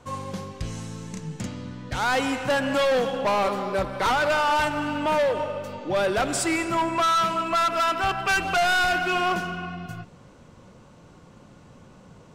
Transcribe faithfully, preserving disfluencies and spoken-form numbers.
Kahit ano pang nakaraan mo, walang sino mang makakapagbago.